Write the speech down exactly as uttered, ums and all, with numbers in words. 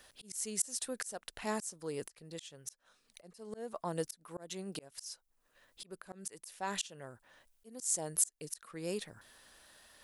he ceases to accept passively its conditions and to live on its grudging gifts. He becomes its fashioner, in a sense, its creator.